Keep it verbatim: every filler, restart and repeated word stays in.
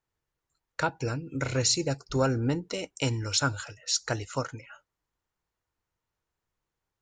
Kaplan reside actualmente en Los Ángeles, California.